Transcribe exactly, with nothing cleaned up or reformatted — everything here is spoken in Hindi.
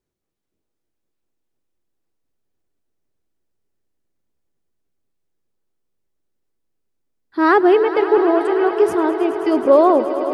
हाँ भाई, मैं तेरे को रोज उन लोग के साथ देखती हूँ ब्रो।